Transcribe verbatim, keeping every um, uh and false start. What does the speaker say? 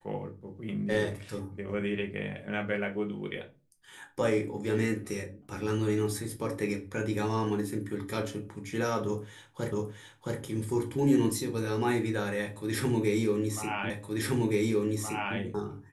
colpo, quindi Certo. devo dire che è una bella goduria. Poi ovviamente parlando dei nostri sport che praticavamo, ad esempio il calcio e il pugilato, quando qualche infortunio non si poteva mai evitare, ecco, diciamo che io ogni Mai, settimana, ecco, diciamo che io ogni mai. settimana